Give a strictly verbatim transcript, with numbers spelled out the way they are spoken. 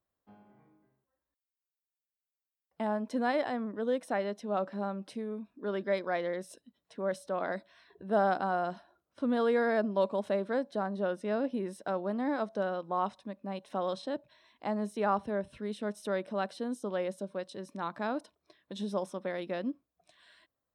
And tonight I'm really excited to welcome two really great writers to our store. The uh, familiar and local favorite, John Josio. He's a winner of the Loft McKnight Fellowship and is the author of three short story collections, the latest of which is Knockout, which is also very good.